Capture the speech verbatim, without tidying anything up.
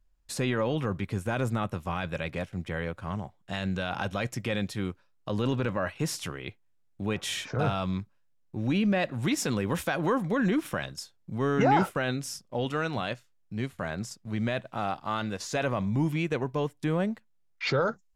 say you're older, because that is not the vibe that I get from Jerry O'Connell. And uh, I'd like to get into a little bit of our history, which sure. um, we met recently. We're fa- we're we're new friends. We're yeah. new friends, older in life, new friends. We met uh, on the set of a movie that we're both doing. Sure.